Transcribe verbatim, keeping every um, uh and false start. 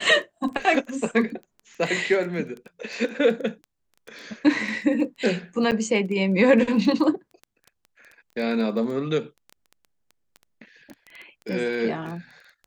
Haklısın. Sanki ölmedi. Buna bir şey diyemiyorum. Yani adam öldü. Yazık Ee, ya.